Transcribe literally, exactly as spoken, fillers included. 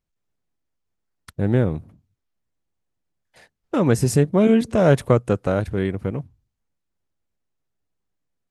É mesmo? Não, mas você sempre malhou de tarde, quatro da tarde, por aí, não foi não?